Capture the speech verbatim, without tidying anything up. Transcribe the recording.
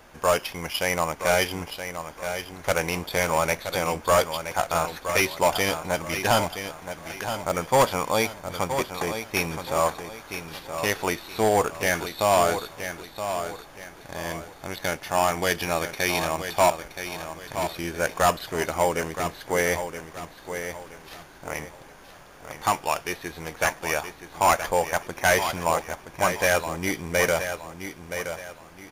broaching machine on occasion, machine on occasion. Cut an internal and external broach, cut a key slot in it, and that'll be done. But unfortunately, this one's a bit too thin, so I've carefully sawed it down to size. And I'm just going to try and wedge another key in on top. And just use that grub screw to hold everything square. I mean, a pump like this isn't exactly a high torque application like one thousand newton meter.